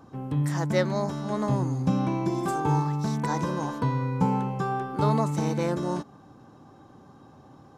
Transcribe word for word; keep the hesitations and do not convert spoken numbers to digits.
風も炎も水も光もどの精霊も